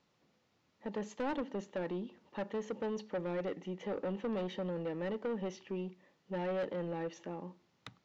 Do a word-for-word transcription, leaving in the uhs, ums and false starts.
At the start of the study, participants provided detailed information on their medical history, diet, and lifestyle.